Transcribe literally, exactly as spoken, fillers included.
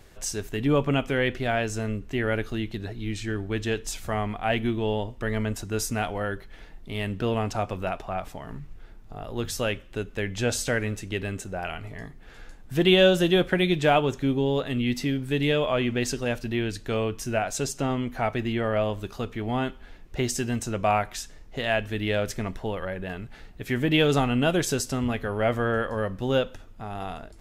If they do open up their A P Is, then theoretically you could use your widgets from iGoogle, bring them into this network, and build on top of that platform. Uh, it looks like that they're just starting to get into that on here. Videos, they do a pretty good job with Google and YouTube video. All you basically have to do is go to that system, copy the U R L of the clip you want, paste it into the box, hit add video, it's going to pull it right in. If your video is on another system like a Rever or a Blip, uh,